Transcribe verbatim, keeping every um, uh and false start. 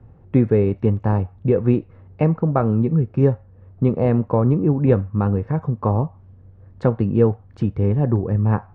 Tuy về tiền tài, địa vị, em không bằng những người kia, nhưng em có những ưu điểm mà người khác không có. Trong tình yêu chỉ thế là đủ em ạ.